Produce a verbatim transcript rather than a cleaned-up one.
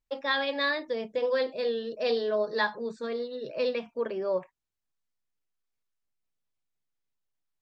me cabe nada, entonces tengo el, el, el, lo- la, uso el, el escurridor.